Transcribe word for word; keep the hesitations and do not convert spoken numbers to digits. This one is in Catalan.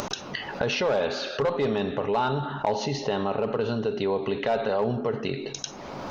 Això és, pròpiament parlant, el sistema representatiu aplicat a un partit.